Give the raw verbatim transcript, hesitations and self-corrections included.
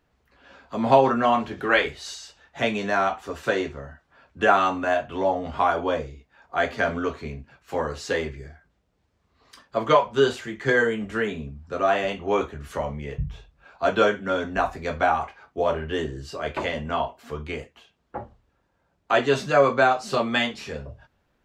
I'm holding on to grace, hanging out for favor. Down that long highway, I come looking for a savior. I've got this recurring dream that I ain't woken from yet. I don't know nothing about what it is I cannot forget. I just know about some mansion